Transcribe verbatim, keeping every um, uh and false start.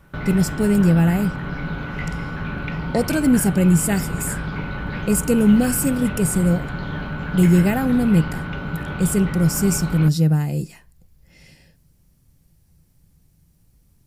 que nos pueden llevar a Él. Otro de mis aprendizajes es que lo más enriquecedor de llegar a una meta es el proceso que nos lleva a ella.